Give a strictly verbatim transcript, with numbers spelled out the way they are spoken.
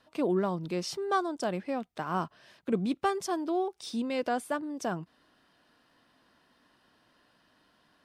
이렇게 올라온 게 십만 원짜리 회였다. 그리고 밑반찬도 김에다 쌈장.